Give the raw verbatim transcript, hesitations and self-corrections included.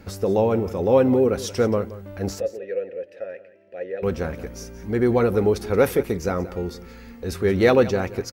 the lawn with a lawnmower, a strimmer, and suddenly you're under attack by Yellow Jackets. Maybe one of the most horrific examples is where Yellow Jackets